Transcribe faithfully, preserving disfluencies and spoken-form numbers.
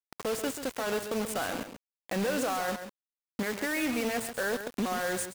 closest to farthest from the Sun, and those are Mercury, Venus, Earth, Mars,